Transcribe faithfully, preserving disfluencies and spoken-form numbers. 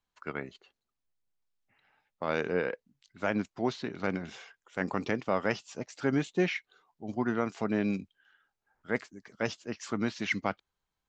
aufgeregt. Weil äh, seine Post, seine, sein Content war rechtsextremistisch und wurde dann von den rechts, rechtsextremistischen Parteien